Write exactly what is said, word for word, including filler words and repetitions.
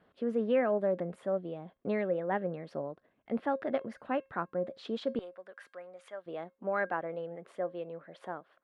He was a year older than Sylvia, nearly eleven years old, and felt that it was quite proper that she should be able to explain to Sylvia more about her name than Sylvia knew herself.